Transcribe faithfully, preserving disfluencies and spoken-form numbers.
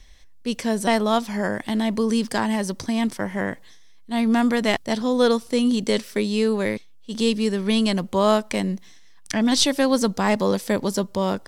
because I love her and I believe God has a plan for her. And I remember that, that whole little thing he did for you where he gave you the ring and a book, and I'm not sure if it was a Bible or if it was a book,